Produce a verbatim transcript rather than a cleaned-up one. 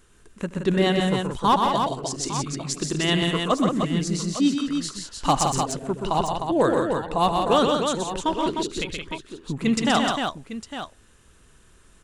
that the demand for pop albums is increased, the demand for other things is decreased, possibly for pop horror, or pop guns, or popular music. Who can tell? Who can tell?